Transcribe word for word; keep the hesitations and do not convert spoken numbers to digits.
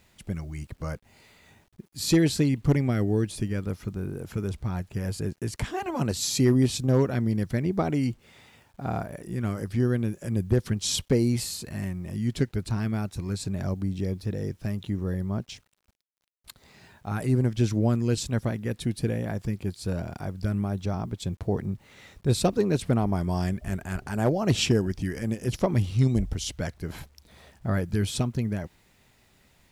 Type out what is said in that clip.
It's been a week, but seriously, putting my words together for the for this podcast is, is kind of on a serious note. I mean, if anybody, uh, you know, if you're in a, in a different space and you took the time out to listen to L B J today, thank you very much. Uh, even if just one listener, if I get to today, I think it's uh, I've done my job. It's important. There's something that's been on my mind, and, and, and I want to share with you, and it's from a human perspective. All right, there's something that